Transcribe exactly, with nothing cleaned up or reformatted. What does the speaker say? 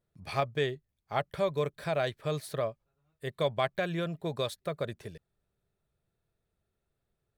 ଭାବେ ଆଠ ଗୋର୍ଖା ରାଇଫଲ୍ସର ଏକ ବାଟାଲିଅନ୍‌କୁ ଗସ୍ତ କରିଥିଲେ ।